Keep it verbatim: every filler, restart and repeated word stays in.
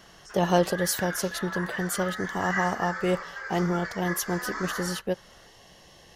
Der Halter des Fahrzeugs mit dem Kennzeichen H H A B hundertdreiundzwanzig möchte sich bitte